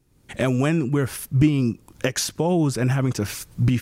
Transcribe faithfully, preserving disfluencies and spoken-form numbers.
And when we're f- being exposed and having to f- be